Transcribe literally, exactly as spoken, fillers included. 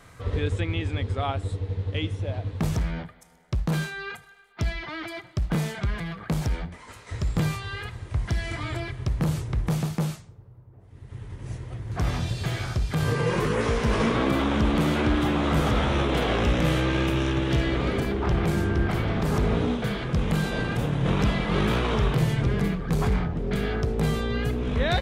Dude, this thing needs an exhaust ASAP.